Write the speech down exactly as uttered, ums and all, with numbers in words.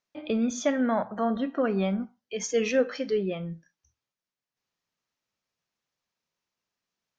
Initialement vendu pour yens et s'est joué au prix de yens.